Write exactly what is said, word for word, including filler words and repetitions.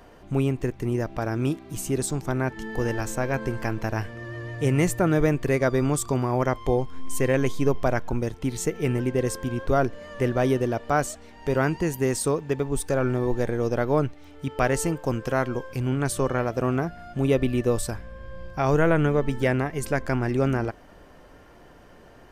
muy entretenida para mí y si eres un fanático de la saga te encantará. En esta nueva entrega vemos como ahora Po será elegido para convertirse en el líder espiritual del Valle de la Paz, pero antes de eso debe buscar al nuevo guerrero dragón y parece encontrarlo en una zorra ladrona muy habilidosa. Ahora la nueva villana es la Camaleona, la